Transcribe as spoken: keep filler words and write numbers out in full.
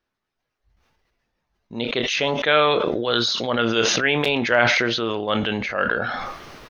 Nikitchenko was one of the three main drafters of the London Charter.